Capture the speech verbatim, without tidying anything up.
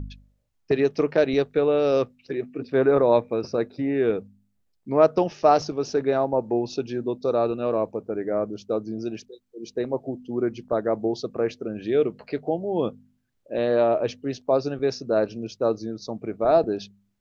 Teria, trocaria pela, teria pela Europa, só que não é tão fácil você ganhar uma bolsa de doutorado na Europa, tá ligado? Os Estados Unidos, eles têm, eles têm uma cultura de pagar bolsa para estrangeiro, porque como é, as principais universidades nos Estados Unidos são privadas,